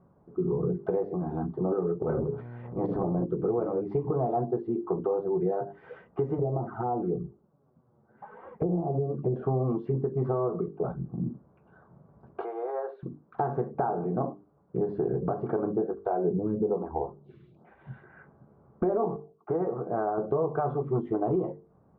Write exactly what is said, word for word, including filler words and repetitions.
el tres en adelante, no lo recuerdo en ese momento, pero bueno, el cinco en adelante sí, con toda seguridad, que se llama Halion. El Halion es un sintetizador virtual que es aceptable, ¿no? Es eh, básicamente aceptable, no es de lo mejor, pero que a uh, todo caso funcionaría.